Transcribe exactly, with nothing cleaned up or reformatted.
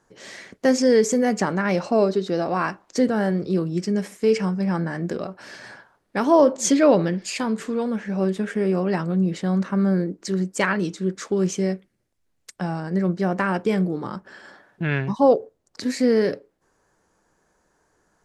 但是现在长大以后就觉得哇，这段友谊真的非常非常难得。然后其实我们上初中的时候，就是有两个女生，她们就是家里就是出了一些呃那种比较大的变故嘛，然嗯后就是